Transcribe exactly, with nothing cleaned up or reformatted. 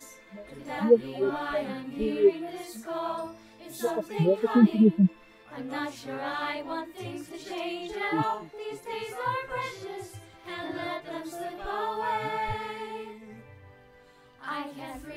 If that be why I'm hearing this call, is something coming? I'm not sure I want things to change at all. These days are precious, and let them slip away. I can't